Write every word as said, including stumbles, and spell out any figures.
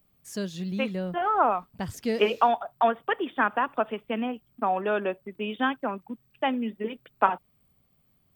Ça, Julie, c'est là. Ça. Parce que. Et on, on, c'est pas des chanteurs professionnels qui sont là, là. C'est des gens qui ont le goût de s'amuser puis de passer